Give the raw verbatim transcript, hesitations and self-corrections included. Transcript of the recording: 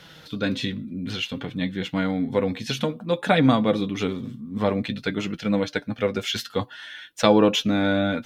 Studenci zresztą pewnie, jak wiesz, mają warunki. Zresztą no, kraj ma bardzo duże warunki do tego, żeby trenować tak naprawdę wszystko. Całoroczne,